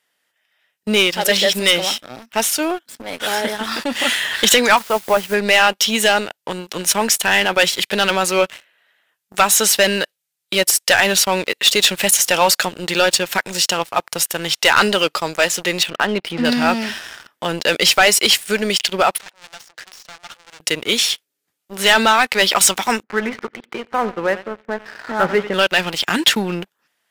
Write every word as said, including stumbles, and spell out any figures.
Nee, tatsächlich nicht. Gemacht, ne? Hast du? Ist mir egal, ja. Ich denke mir auch so, boah, ich will mehr teasern und, und Songs teilen, aber ich, ich bin dann immer so, was ist, wenn jetzt der eine Song steht schon fest, dass der rauskommt und die Leute fucken sich darauf ab, dass dann nicht der andere kommt, weißt du, den ich schon angeteasert mhm. habe. Und ähm, ich weiß, ich würde mich drüber abfucken, wenn das ein Künstler machen würde, den ich sehr mag, wäre ich auch so, warum release du nicht den Song? So, weißt du, was ich meine? Ja. Das will ich den Leuten einfach nicht antun.